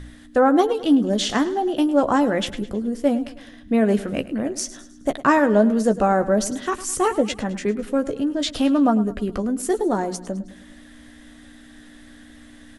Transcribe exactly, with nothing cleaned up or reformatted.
There are many English and many Anglo-Irish people who think, merely from ignorance, that Ireland was a barbarous and half-savage country before the English came among the people and civilized them.